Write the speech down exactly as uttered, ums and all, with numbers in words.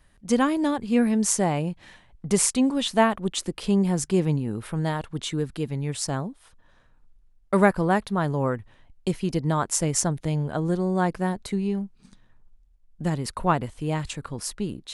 Did I not hear him say, 'Distinguish that which the king has given you from that which you have given yourself'? Recollect, my lord, if he did not say something a little like that to you. That is quite a theatrical speech.